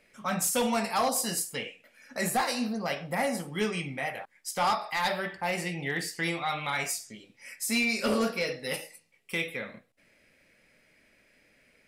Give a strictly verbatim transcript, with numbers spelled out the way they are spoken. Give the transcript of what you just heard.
on someone else's thing. Is that even like, that is really meta. Stop advertising your stream on my stream. See, look at this. Kick him.